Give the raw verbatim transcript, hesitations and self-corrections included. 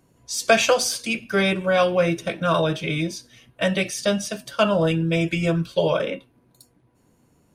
Special steep-grade railway technologies and extensive tunnelling may be employed.